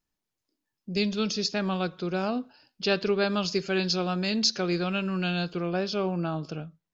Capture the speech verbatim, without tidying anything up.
Dins d'un sistema electoral ja trobem els diferents elements que li donen una naturalesa o una altra.